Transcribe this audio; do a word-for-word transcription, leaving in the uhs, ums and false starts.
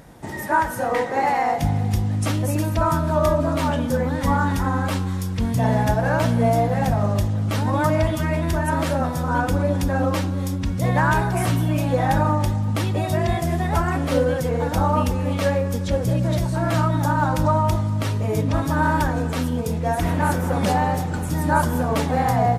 It's not so bad. He's gone cold, I'm wondering why. Da-da-da-da-da-da. Morning rain clouds up my window, and I can't see at all. Even if I could, it'd all be great. But the picture on my wall, in my mind, that's not so bad. It's not so bad.